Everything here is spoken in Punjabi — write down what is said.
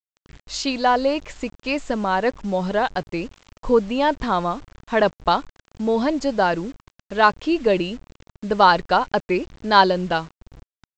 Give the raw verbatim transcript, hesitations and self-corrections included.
ਸ਼ਿਲਾਲੇਖ ਸਿੱਕੇ ਸਮਾਰਕ ਮੋਹਰਾਂ ਅਤੇ ਖੋਦੀਆਂ ਥਾਵਾਂ ਹੜੱਪਾ, ਮੋਹਨਜੋਦਾੜੋ, ਰਾਖੀਗੜ੍ਹੀ, ਦਵਾਰਕਾ ਅਤੇ ਨਾਲੰਦਾ।